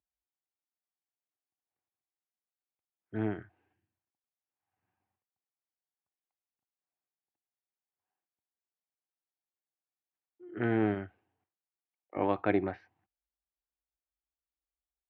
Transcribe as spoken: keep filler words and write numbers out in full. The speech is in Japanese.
うん。うん。あ、わかります。